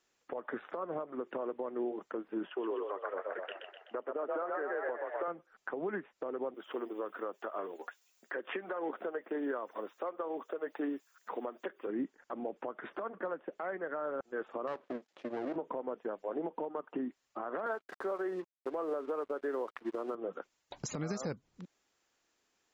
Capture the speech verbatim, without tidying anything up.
پاکستان هم له طالبانو وغوښتل چې سولې مذاکرات وکړي. دا په داسې حال کې چې پاکستان کولی شي طالبان د سولې مذاکرات ته اړ وکړي. که چین دا غوښتنه کوي یا افغانستان دا غوښتنه کوي خو منطق لري، اما پاکستان کله چې عین هغه نصارات چې مقاومت یا افغاني مقاومت کوي هغه کوي، د مال نظر دا ډېر وخت ویرانه نه ده. سمجه صاحب